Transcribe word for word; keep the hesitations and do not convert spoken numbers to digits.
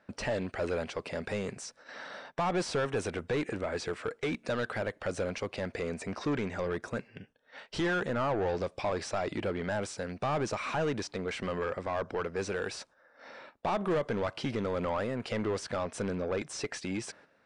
ten presidential campaigns. Bob has served as a debate advisor for eight Democratic presidential campaigns, including Hillary Clinton. Here in our world of poli-sci at U W-Madison, Bob is a highly distinguished member of our Board of Visitors. Bob grew up in Waukegan, Illinois, and came to Wisconsin in the late sixties.